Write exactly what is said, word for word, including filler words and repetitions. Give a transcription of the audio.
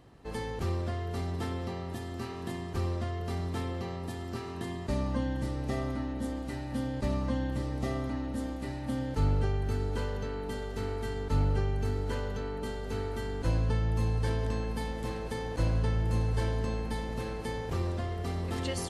We've just